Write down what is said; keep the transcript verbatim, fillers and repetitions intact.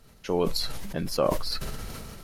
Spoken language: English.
shorts and socks.